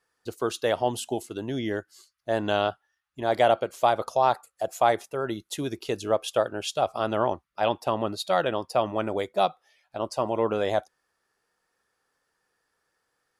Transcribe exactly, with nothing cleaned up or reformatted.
the first day of homeschool for the new year. And, uh, you know, I got up at five o'clock. At five thirty, two of the kids are up starting their stuff on their own. I don't tell them when to start. I don't tell them when to wake up. I don't tell them what order they have to.